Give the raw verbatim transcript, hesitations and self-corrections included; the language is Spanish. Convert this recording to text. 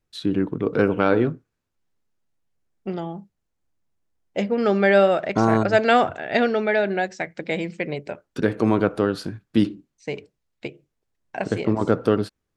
Círculo. El radio. No, es un número Ah, exacto, o sea, no, es un número no exacto, que es infinito. tres coma catorce. Pi. Sí, pi. Tres Así coma es. catorce.